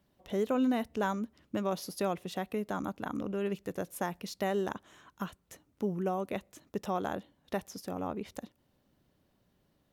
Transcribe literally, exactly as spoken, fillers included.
Payrollen är ett land men var socialförsäkrad i ett annat land. Och då är det viktigt att säkerställa att bolaget betalar rätt sociala avgifter.